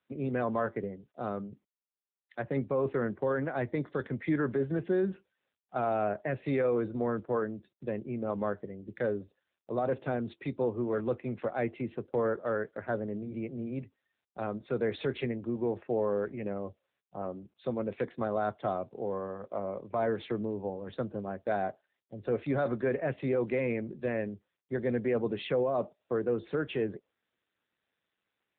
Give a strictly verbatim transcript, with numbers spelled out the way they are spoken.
email marketing. Um, I think both are important. I think for computer businesses, uh, S E O is more important than email marketing, because a lot of times people who are looking for I T support are, are have an immediate need. Um, so they're searching in Google for, you know, um, someone to fix my laptop or uh, virus removal or something like that. And so if you have a good S E O game, then you're going to be able to show up for those searches